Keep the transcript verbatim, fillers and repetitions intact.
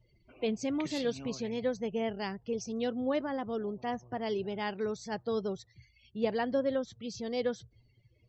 Pensemos en los prisioneros de guerra, que el Señor mueva la voluntad para liberarlos a todos. Y hablando de los prisioneros,